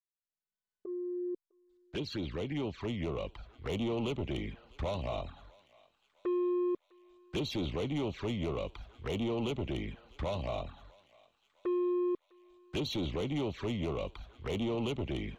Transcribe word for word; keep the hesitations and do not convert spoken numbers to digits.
This is Radio Free Europe, Radio Liberty, Praha. This is Radio Free Europe, Radio Liberty, Praha. This is Radio Free Europe, Radio Liberty,